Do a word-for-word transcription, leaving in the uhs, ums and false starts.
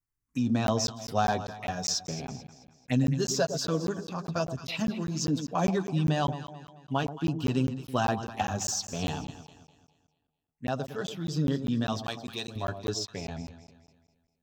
emails flagged as spam. And in this episode, we're going to talk about the ten reasons why your email might be getting flagged as spam. Now, the first reason your emails might be getting marked as spam